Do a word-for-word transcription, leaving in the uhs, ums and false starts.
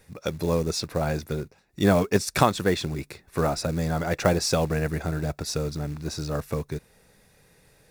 blow the surprise, but you know, it's conservation week for us. I mean, I, I try to celebrate every hundred episodes, and I'm, this is our focus.